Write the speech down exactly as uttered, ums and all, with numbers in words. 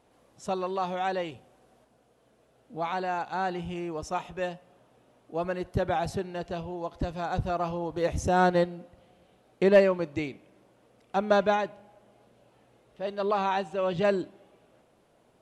صلى الله عليه وعلى آله وصحبه ومن اتبع سنته واقتفى أثره بإحسان إلى يوم الدين. أما بعد، فإن الله عز وجل